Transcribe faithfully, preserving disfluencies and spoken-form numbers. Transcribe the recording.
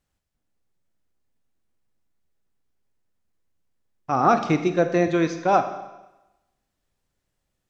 हाँ खेती करते हैं जो इसका।